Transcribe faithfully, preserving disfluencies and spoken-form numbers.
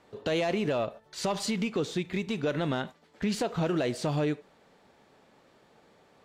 तयारी र सब्सिडीको स्वीकृति गर्नमा कृषकहरूलाई सहयोग